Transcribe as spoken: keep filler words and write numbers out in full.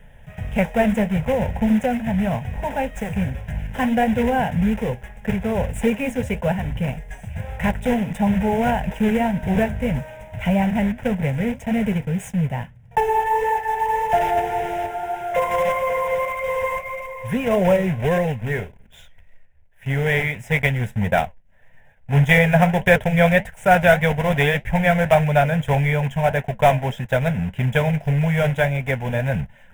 객관적이고 공정하며 포괄적인 한반도와 미국 그리고 세계 소식과 함께 각종 정보와 교양, 오락 등 다양한 프로그램을 전해드리고 있습니다. 브이오에이 World News, 브이오에이 세계 뉴스입니다. 문재인 한국 대통령의 특사 자격으로 내일 평양을 방문하는 정의용 청와대 국가안보실장은 김정은 국무위원장에게 보내는